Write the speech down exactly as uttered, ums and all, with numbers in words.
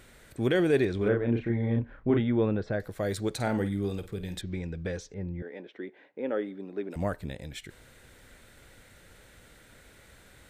whatever that is, whatever industry you're in, what are you willing to sacrifice? What time are you willing to put into being the best in your industry? And are you even leaving a mark in that industry?